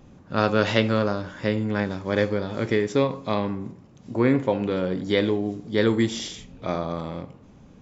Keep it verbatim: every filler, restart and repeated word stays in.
uh the hanger lah hanging line lah whatever lah okay so um going from the yellow yellowish uh